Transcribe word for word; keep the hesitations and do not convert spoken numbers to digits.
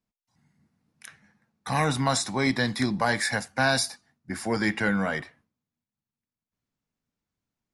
Cars must wait until bikes have passed before they turn right.